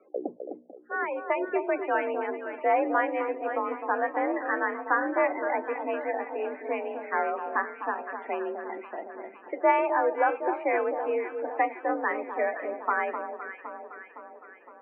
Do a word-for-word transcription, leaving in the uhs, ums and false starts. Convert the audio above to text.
Hi, thank you for joining us today. My name is Yvonne Sullivan and I'm founder and educator of the Training Harrow Fast Track Training Centre. Today I would love to share with you professional manicure in five